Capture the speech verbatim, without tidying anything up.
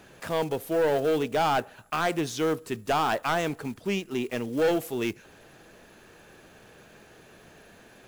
come before a holy God, I deserve to die. I am completely and woefully